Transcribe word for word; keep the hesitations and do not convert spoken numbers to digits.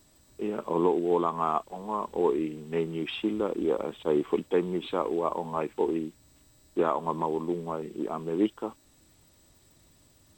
ia o lo uolanga onga o i nei New Zealand ia sai full time misa ua onga i fo i ia onga maulunga i Amerika